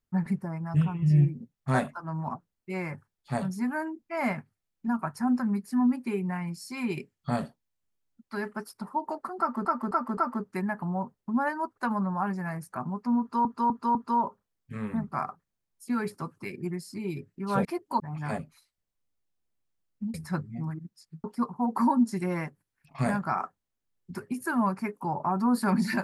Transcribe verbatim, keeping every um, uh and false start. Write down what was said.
みたいなうん感じうんはい。だったのもあって、はい。自分で、なんかちゃんと道も見ていないし、はい。あとやっぱちょっと方向感覚、感覚、感覚ってなんかもう生まれ持ったものもあるじゃないですか。もともと、と、と、と、うん。なんか強い人っているし、弱そう。い、結構みたいなはい。人ね。もいるし、方向音痴で、はい。なんか、どいつも結構、あ、どうしようみたいな